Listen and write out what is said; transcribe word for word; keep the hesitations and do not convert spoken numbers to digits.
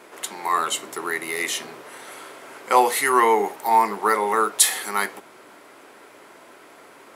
to Mars with the radiation. El Hero on red alert, and I